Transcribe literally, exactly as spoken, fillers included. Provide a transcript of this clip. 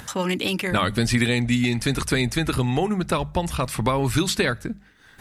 gewoon in één keer... Nou, ik wens iedereen die in twintig tweeëntwintig een monumentaal pand gaat verbouwen veel sterkte.